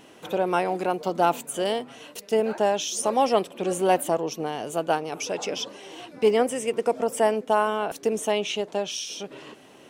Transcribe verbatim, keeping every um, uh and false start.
które mają grantodawcy, w tym też samorząd, który zleca różne zadania przecież. Pieniądze z jednego procenta w tym sensie też